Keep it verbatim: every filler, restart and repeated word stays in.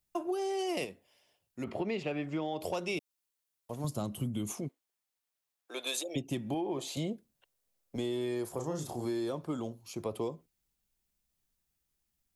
Ah ouais! Le premier, je l'avais vu en trois D. Franchement, c'était un truc de fou. Le deuxième était beau aussi, mais franchement, j'ai trouvé un peu long. Je sais pas toi.